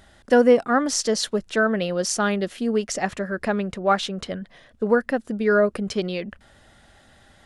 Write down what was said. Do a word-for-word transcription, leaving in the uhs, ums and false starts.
Though the armistice with Germany was signed a few weeks after her coming to Washington, the work of the Bureau continued.